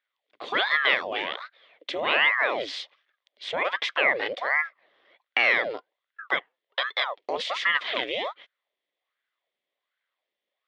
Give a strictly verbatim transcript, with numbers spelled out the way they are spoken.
Clean airway. Two areas. Sort of experimental. Um, but, and, and also sort of heavy.